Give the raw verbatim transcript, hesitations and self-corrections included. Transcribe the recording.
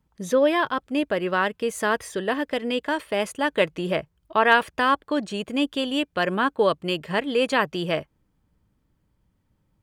ज़ोया अपने परिवार के साथ सुलह करने का फैसला करती है और आफ़ताब को जीतने के लिए परमा को अपने घर ले जाती है।